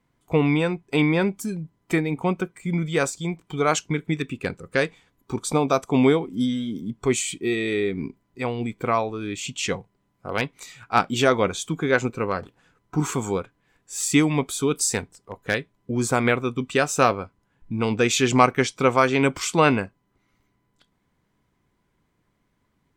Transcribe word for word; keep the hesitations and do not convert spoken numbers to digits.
com mente, em mente, tendo em conta que no dia seguinte poderás comer comida picante, ok? Porque senão dá-te como eu e, e depois é, é um literal shit show, está bem? Ah, e já agora, se tu cagares no trabalho, por favor, ser uma pessoa decente, ok? Usa a merda do piaçaba. Não deixas marcas de travagem na porcelana.